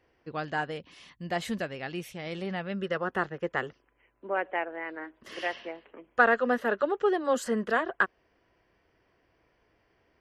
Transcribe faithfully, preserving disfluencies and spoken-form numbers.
Igualdade da Xunta de Galicia. Elena, benvida, boa tarde, que tal? Boa tarde, Ana, gracias. Para comenzar, como podemos entrar a